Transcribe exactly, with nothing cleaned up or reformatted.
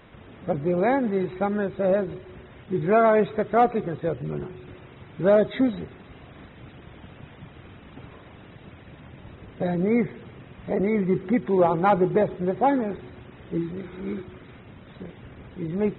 But the land is somewhere has it's very aristocratic in certain manners, very choosy. And if and if the people are not the best and the finest, is is made